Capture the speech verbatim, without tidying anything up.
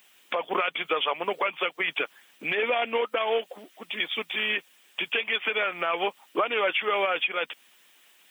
pakuratidza zvamunokwanisa kuita. Nevanodawo kuti isu titengeserana navo vane vachiuya vachirati